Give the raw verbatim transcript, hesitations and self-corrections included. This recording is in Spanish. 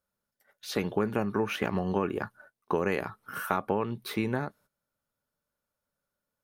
Se encuentra en Rusia, Mongolia, Corea, Japón, China.